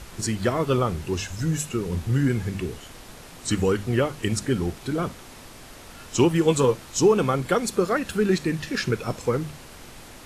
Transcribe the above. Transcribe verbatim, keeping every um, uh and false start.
sie jahrelang durch Wüste und Mühen hindurch. Sie wollten ja ins gelobte Land. So wie unser Sohnemann ganz bereitwillig den Tisch mit abräumt,